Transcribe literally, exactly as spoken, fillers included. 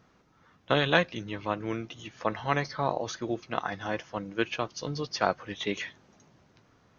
Neue Leitlinie war nun die von Honecker ausgerufene Einheit von Wirtschafts- und Sozialpolitik.